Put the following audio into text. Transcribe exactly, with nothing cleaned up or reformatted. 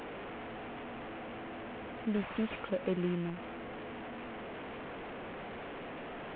лисичка элина